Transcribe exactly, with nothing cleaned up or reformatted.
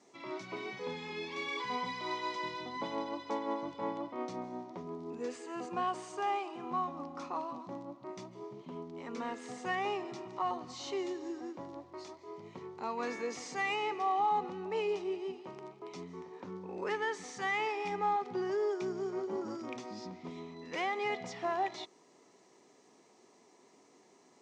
This is my same old car and my same old shoes. I was the same old me with the same old blues. Then you touch